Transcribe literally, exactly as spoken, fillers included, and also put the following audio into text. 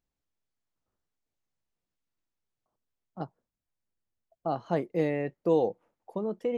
あ、あ、はい。えっと、このテ